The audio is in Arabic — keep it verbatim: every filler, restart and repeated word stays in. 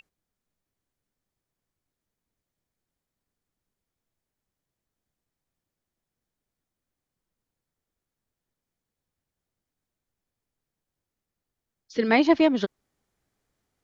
بس المعيشة فيها مش